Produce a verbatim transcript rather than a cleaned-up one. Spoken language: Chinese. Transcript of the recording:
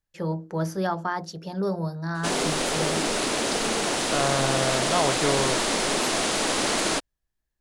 求博士要发几篇论文啊什么之类的。呃，那我就